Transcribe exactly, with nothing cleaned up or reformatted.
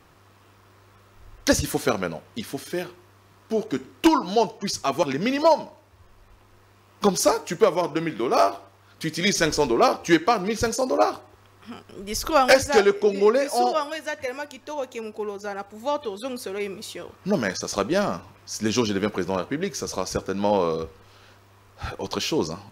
Qu'est-ce qu'il faut faire maintenant? Il faut faire pour que tout le monde puisse avoir les minimums. Comme ça, tu peux avoir deux mille dollars, tu utilises cinq cents dollars, tu épargnes mille cinq cents dollars. Est-ce que les Congolais ont... Non, mais ça sera bien. Les jours où je deviens président de la République, ça sera certainement euh, autre chose. Hein.